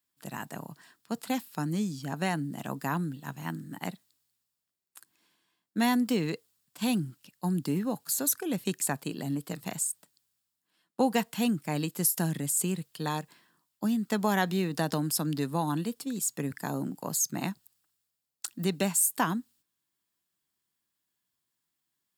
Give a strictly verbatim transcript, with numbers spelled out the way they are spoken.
och få träffa nya vänner och gamla vänner. Men du, tänk om du också skulle fixa till en liten fest. Våga tänka i lite större cirklar och inte bara bjuda dem som du vanligtvis brukar umgås med. Det bästa